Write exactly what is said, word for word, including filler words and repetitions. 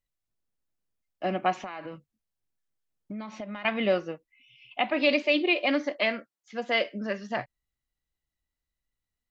ano passado. Nossa, é maravilhoso. É porque ele sempre, eu não sei, eu- se você, não sei se você